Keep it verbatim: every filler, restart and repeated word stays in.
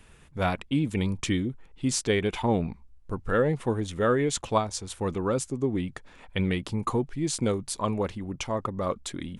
That evening, too, he stayed at home, preparing for his various classes for the rest of the week and making copious notes on what he would talk about to each.